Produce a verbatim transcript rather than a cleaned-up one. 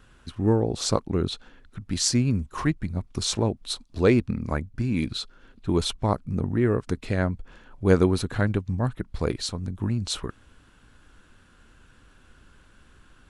These rural settlers could be seen creeping up the slopes, laden like bees, to a spot in the rear of the camp where there was a kind of marketplace on the greensward.